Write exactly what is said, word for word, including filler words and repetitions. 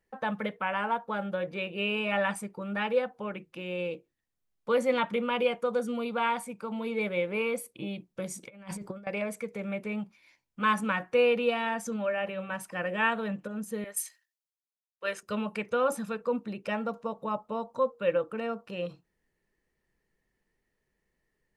tan preparada cuando llegué a la secundaria porque pues en la primaria todo es muy básico, muy de bebés y pues en la secundaria ves que te meten más materias, un horario más cargado, entonces pues como que todo se fue complicando poco a poco, pero creo que